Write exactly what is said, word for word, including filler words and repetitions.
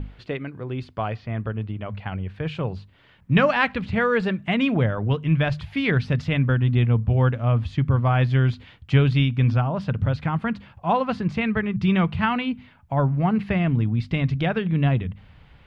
statement released by San Bernardino County officials. No act of terrorism anywhere will invest fear, said San Bernardino Board of Supervisors Josie Gonzalez at a press conference. All of us in San Bernardino County are one family. We stand together, united.